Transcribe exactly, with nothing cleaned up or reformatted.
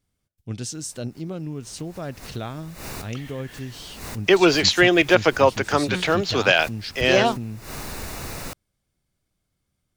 Und es ist dann immer nur so weit klar, eindeutig und it was extremely difficult to come to terms with that. And